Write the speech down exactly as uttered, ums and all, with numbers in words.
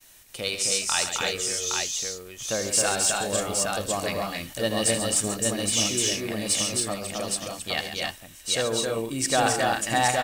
case, I chose, I chose thirty sides for thirty sides running, running. And then this one's then this one's shooting, and this one's from jumping. Yeah, yeah. So he's got attack.